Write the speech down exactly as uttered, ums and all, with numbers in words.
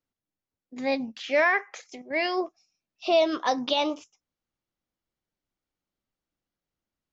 The jerk threw him against